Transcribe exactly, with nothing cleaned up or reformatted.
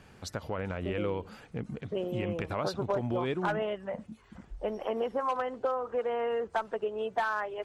hasta jugar en Aielo sí, sí, y empezabas con Boverum. A ver, en, en ese momento que eres tan pequeñita y